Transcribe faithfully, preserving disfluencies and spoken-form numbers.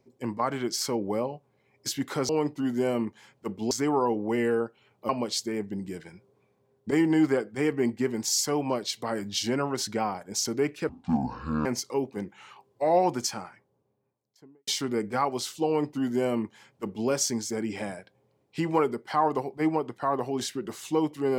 embodied it so well is because going through them, the blood, they were aware of how much they had been given. They knew that they had been given so much by a generous God. And so they kept their hands open all the time to make sure that God was flowing through them the blessings that he had. He wanted the power of the, they wanted the power of the Holy Spirit to flow through them